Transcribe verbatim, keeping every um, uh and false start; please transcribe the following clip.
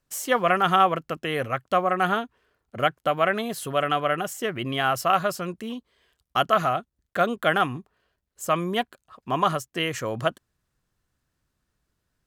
स्य वर्णः वर्तते रक्तवर्णः, रक्तवर्णे सुवर्णवर्णस्य विन्यासाः सन्ति, अतः कङ्कणं सम्यक् मम हस्ते शोभत्।